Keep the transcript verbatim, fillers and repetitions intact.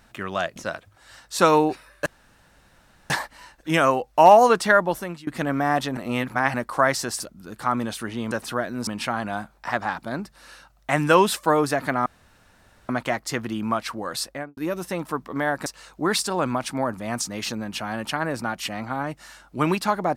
your leg said. So, you know, all the terrible things you can imagine in a crisis, the communist regime that threatens in China have happened. And those froze economic activity much worse. And the other thing for Americans, we're still a much more advanced nation than China. China is not Shanghai. When we talk about